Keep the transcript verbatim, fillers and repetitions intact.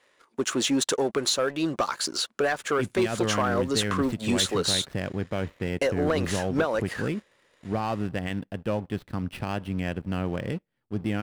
which was used to open sardine boxes, but after a faithful trial, this proved useless. Like that, we're both there to At length, resolve Melek, it quickly, rather than a dog just come charging out of nowhere with the